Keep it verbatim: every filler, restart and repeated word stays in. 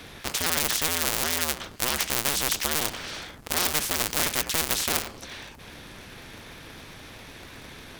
Terry Senior Laird, Washington Business Journal. Well, I think we could keep this up.